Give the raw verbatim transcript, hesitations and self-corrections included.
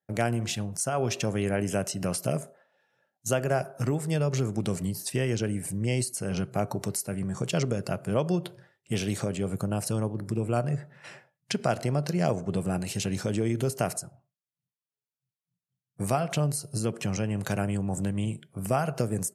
domaganiem się całościowej realizacji dostaw, zagra równie dobrze w budownictwie, jeżeli w miejsce rzepaku podstawimy chociażby etapy robót, jeżeli chodzi o wykonawcę robót budowlanych, czy partię materiałów budowlanych, jeżeli chodzi o ich dostawcę. Walcząc z obciążeniem karami umownymi, warto więc